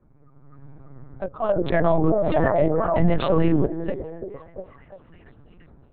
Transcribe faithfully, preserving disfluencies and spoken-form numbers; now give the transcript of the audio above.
A club journal was generated initially with six